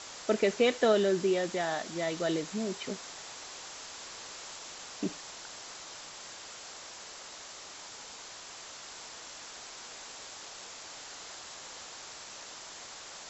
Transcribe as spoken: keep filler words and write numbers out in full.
porque es que todos los días ya, ya igual es mucho.